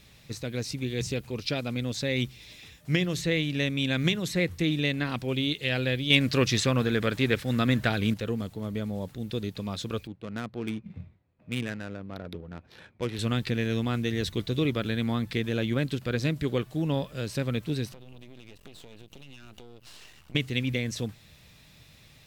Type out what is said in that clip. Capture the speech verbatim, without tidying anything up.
questa classifica che si è accorciata, meno sei meno sei il Milan, meno sette il Napoli, e al rientro ci sono delle partite fondamentali, Inter-Roma come abbiamo appunto detto, ma soprattutto Napoli-Milan al Maradona. Poi ci sono anche delle domande degli ascoltatori, parleremo anche della Juventus per esempio. Qualcuno, eh, Stefano, e tu sei stato uno di quelli che spesso hai sottolineato, mette in evidenza un